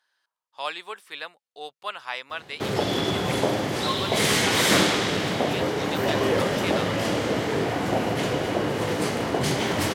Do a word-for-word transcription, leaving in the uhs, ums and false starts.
Hollywood film Oppenheimer related